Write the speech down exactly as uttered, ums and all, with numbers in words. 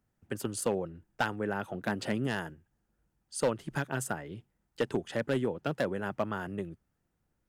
เป็นโซนๆตามเวลาของการใช้งานโซนที่พักอาศัยจะถูกใช้ประโยชน์ตั้งแต่เวลาประมาณหนึ่ง